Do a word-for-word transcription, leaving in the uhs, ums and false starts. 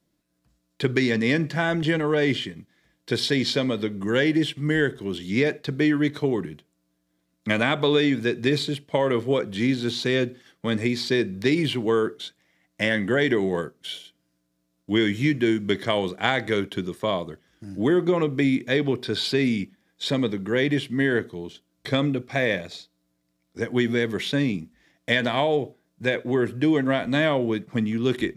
to be an end-time generation, to see some of the greatest miracles yet to be recorded. And I believe that this is part of what Jesus said when he said, these works and greater works will you do because I go to the Father. Mm-hmm. We're going to be able to see some of the greatest miracles come to pass that we've ever seen. And all that we're doing right now, with, when you look at